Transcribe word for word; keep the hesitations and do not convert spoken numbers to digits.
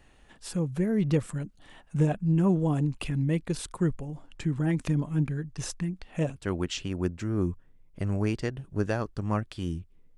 So very different that no one can make a scruple to rank them under distinct heads. After which he withdrew, and waited without the marquee,